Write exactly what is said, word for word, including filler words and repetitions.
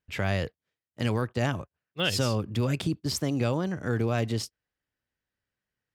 try it. And it worked out. Nice. So do I keep this thing going or do I just